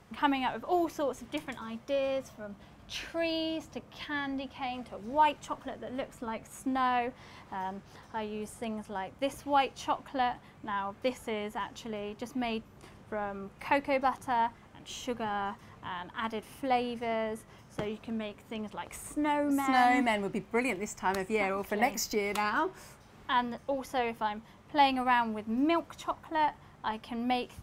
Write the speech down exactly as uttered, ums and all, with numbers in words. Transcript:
coming up with all sorts of different ideas, from trees to candy cane to white chocolate that looks like snow. Um, I use things like this white chocolate. Now this is actually just made from cocoa butter and sugar and added flavours, so you can make things like snowmen. Snowmen would be brilliant this time of year, exactly. Or for next year now. And also if I'm playing around with milk chocolate, I can make